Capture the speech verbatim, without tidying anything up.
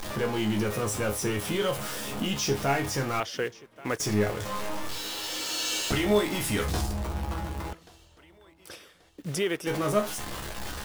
прямые видеотрансляции эфиров и читайте наши материалы. Прямой эфир. Девять лет назад